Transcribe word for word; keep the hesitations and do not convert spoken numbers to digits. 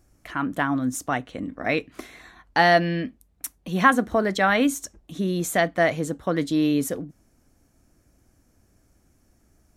clamped down on spiking, right? Um, he has apologized. He said that his apologies